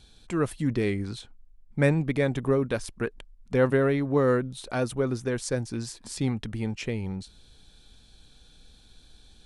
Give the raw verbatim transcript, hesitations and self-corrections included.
After a few days, men began to grow desperate. Their very words, as well as their senses, seemed to be in chains.